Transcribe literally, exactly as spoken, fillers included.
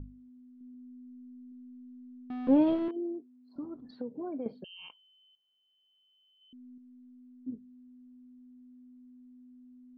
ええ、そうだ、すごいです。うん。